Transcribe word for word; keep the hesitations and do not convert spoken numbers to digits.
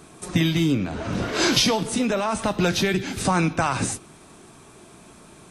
stilină și obțin de la asta plăceri fantastice.